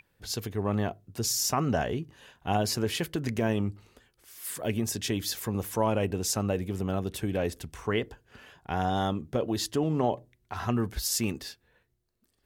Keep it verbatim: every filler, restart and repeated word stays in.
Pacifica run out this Sunday. Uh, so they've shifted the game f- against the Chiefs from the Friday to the Sunday to give them another two days to prep. Um, but we're still not one hundred percent